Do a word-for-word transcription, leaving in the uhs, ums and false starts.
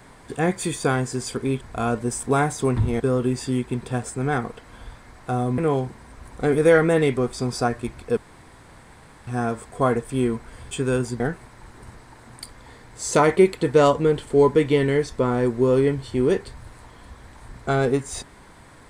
exercises for each uh, this last one here ability, so you can test them out. Um, you know, I mean, there are many books on psychic. Uh, have quite a few. Each of those there. Psychic Development for Beginners by William Hewitt. Uh, it's